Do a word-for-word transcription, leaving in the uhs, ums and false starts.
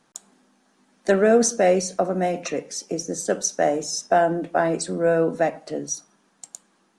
The row space of a matrix is the subspace spanned by its row vectors.